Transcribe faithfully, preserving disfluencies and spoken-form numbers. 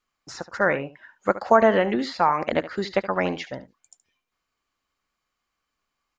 Sakuri recorded a new song in acoustic arrangement.